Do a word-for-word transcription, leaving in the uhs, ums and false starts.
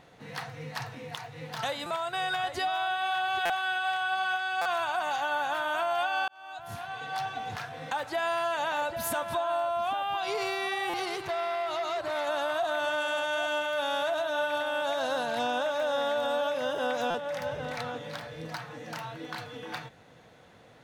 ایوان نجات عجب صفایی